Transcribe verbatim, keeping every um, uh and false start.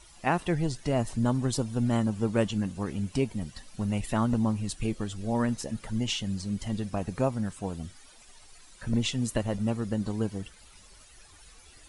After his death, numbers of the men of the regiment were indignant when they found among his papers warrants and commissions intended by the governor for them, commissions that had never been delivered.